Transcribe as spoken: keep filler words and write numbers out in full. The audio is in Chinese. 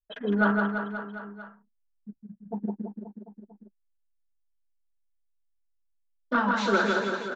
啊，是的，是的，是的。